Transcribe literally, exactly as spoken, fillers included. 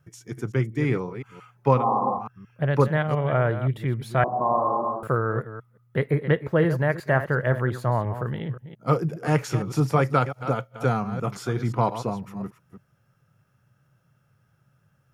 it's it's a big deal. But and it's but, now uh, YouTube sidebar for it, it, it plays next after every song for me. Uh, excellent. So it's like that that um, that City Pop song from